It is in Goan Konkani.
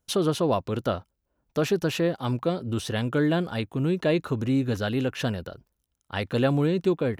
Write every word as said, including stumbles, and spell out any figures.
जसो जसो वापरता, तशें तशें आमकां दुसऱ्यांकडल्यान आयकूनय कांय खबरी गजाली लक्षांत येतात. आयकल्यामुळेंय त्यो कळटात.